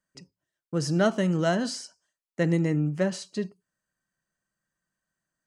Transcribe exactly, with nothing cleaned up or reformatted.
was nothing less than an invested